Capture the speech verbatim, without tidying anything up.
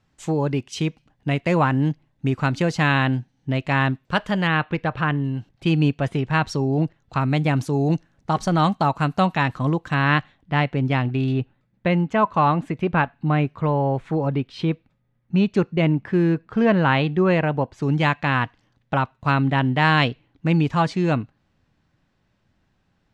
ฟูโอดิกชิปในไต้หวันมีความเชี่ยวชาญในการพัฒนาผลิตภัณฑ์ที่มีประสิทธิภาพสูงความแม่นยำสูงตอบสนองต่อความต้องการของลูกค้าได้เป็นอย่างดีเป็นเจ้าของสิทธิบัตรไมโครฟูโอดิกชิปมีจุดเด่นคือเคลื่อนไหลด้วยระบบสูญญากาศปรับความดันได้ไม่มีท่อเชื่อม